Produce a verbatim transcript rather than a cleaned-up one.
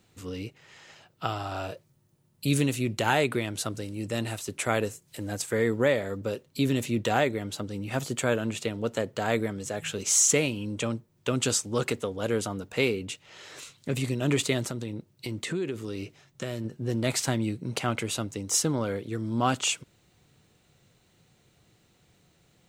Uh, even if you diagram something, you then have to try to, and that's very rare, but even if you diagram something, you have to try to understand what that diagram is actually saying. Don't, don't just look at the letters on the page. If you can understand something intuitively, then the next time you encounter something similar, you're much